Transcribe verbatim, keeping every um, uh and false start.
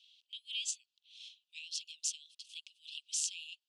No, it isn't, rousing himself to think of what he was saying.